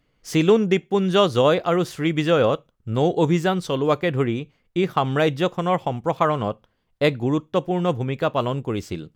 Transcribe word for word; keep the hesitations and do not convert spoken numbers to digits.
Silone দ্বীপপুঞ্জ জয় আৰু শ্ৰীবিজয়ত নৌ অভিযান চলোৱাকে ধৰি ই সাম্ৰাজ্যখনৰ সম্প্ৰসাৰণত এক গুৰুত্বপূৰ্ণ ভূমিকা পালন কৰিছিল।